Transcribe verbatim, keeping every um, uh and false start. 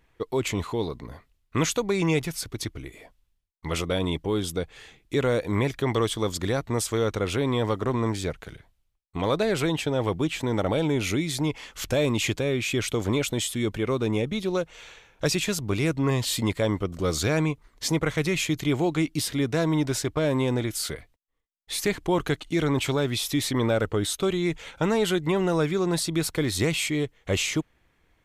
Очень холодно, но чтобы и не одеться потеплее. В ожидании поезда Ира мельком бросила взгляд на свое отражение в огромном зеркале. Молодая женщина в обычной нормальной жизни, втайне считающая, что внешностью ее природа не обидела, а сейчас бледная, с синяками под глазами, с непроходящей тревогой и следами недосыпания на лице. С тех пор, как Ира начала вести семинары по истории, она ежедневно ловила на себе скользящее, ощупывающее